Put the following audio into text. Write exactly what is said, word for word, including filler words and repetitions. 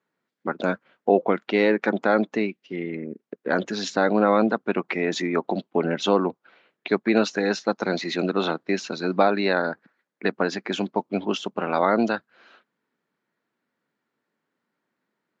¿verdad? O cualquier cantante que antes estaba en una banda, pero que decidió componer solo. ¿Qué opina usted de esta transición de los artistas? ¿Es válida? ¿Le parece que es un poco injusto para la banda?